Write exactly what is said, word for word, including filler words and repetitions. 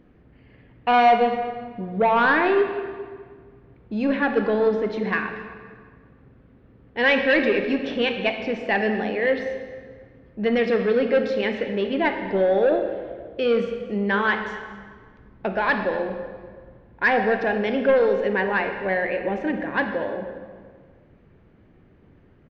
of why you have the goals that you have. And I encourage you, if you can't get to seven layers, then there's a really good chance that maybe that goal is not a God goal. I have worked on many goals in my life where it wasn't a God goal.